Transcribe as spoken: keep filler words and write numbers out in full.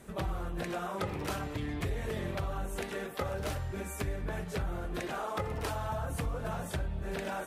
बांध लाऊंगा तेरे वास्ते फलक से मैं जान लाऊंगा सोलह संद्रा